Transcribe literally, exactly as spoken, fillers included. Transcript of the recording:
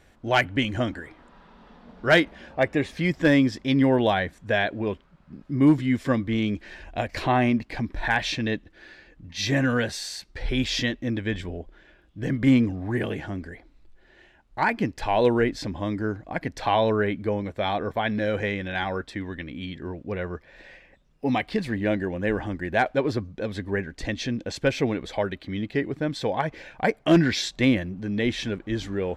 like being hungry, right? Like there's few things in your life that will move you from being a kind, compassionate, generous, patient individual than being really hungry. I can tolerate some hunger. I could tolerate going without, or if I know, hey, in an hour or two we're going to eat or whatever. When my kids were younger, when they were hungry, that, that was a that was a greater tension, especially when it was hard to communicate with them. So I, I understand the nation of Israel